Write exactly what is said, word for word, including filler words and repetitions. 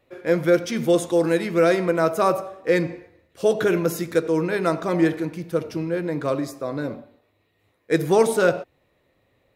Այն վերջի ոսկորների վրայի մնացած այն փոքր մսի կտորներն անգամ երկնքի թռչուններն են գալիս տանը։ Այդ որսը